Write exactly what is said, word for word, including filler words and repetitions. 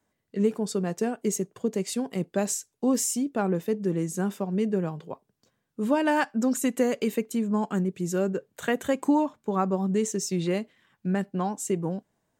les consommateurs et cette protection, elle passe aussi par le fait de les informer de leurs droits. Voilà, donc c'était effectivement un épisode très très court pour aborder ce sujet. Maintenant, c'est bon,